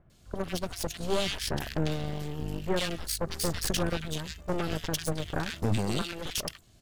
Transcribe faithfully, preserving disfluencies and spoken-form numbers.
Może zachwać jeszcze, yy, biorąc pod uwagę rodzinę, bo mamy też do jutra, mhm. mamy jeszcze